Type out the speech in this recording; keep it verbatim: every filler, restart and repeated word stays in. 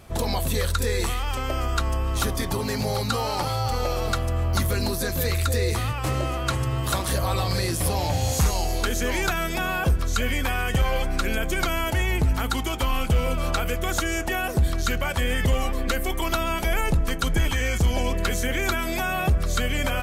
Comme ma fierté, je t'ai donné mon nom. Ils veulent nous infecter, rentrer à la maison. Non. Et chérie Nana, chérie Nayo, là tu m'as mis un couteau dans le dos. Avec toi je suis bien, j'ai pas d'ego, mais faut qu'on arrête d'écouter les autres. Et chérie Nana, chérie Nayo.